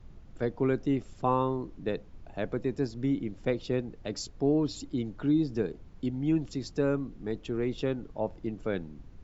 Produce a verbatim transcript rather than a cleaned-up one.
Faculty found that hepatitis B infection exposure increased the immune system maturation of infants.